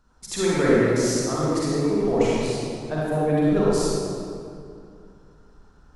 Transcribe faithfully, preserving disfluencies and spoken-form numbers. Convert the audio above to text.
Two ingredients are mixed in equal portions and form into pills.